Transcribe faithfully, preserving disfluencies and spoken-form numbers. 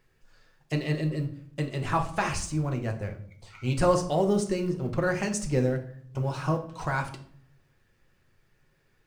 And, and, and, and, and, and how fast do you want to get there? And you tell us all those things, and we'll put our heads together and we'll help craft